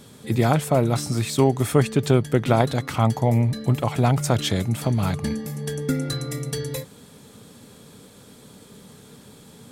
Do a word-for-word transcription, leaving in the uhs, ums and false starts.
Idealfall lassen sich so gefürchtete Begleiterkrankungen und auch Langzeitschäden vermeiden.